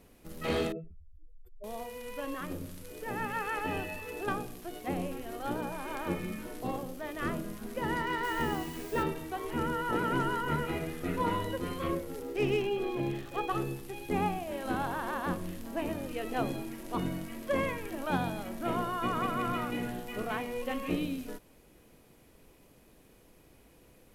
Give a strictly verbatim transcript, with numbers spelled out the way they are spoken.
All the night girl loves a sailor. All the night girl loves a car. All the something about the sailor. Well, you know what sailors are. Bright and breezy.